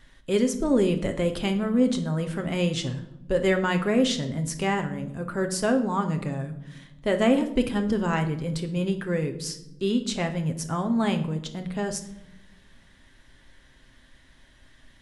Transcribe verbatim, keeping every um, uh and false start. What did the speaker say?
It is believed that they came originally from Asia, but their migration and scattering occurred so long ago that they have become divided into many groups, each having its own language and customs.